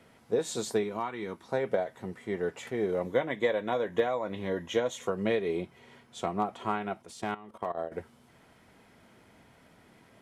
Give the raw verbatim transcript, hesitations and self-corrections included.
This is the audio playback computer too. I'm going to get another Dell in here just for MIDI, so I'm not tying up the sound card.